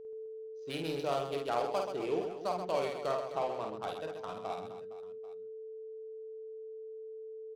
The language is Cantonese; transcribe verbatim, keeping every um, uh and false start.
市面上亦有不少針對腳臭問題的產品。